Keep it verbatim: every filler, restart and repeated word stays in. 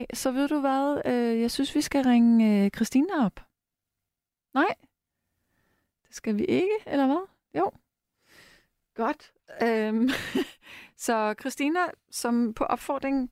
så ved du hvad, øh, jeg synes, vi skal ringe øh, Christina op. Nej, det skal vi ikke, eller hvad? Jo. Godt. Øhm, så Christina, som på opfordring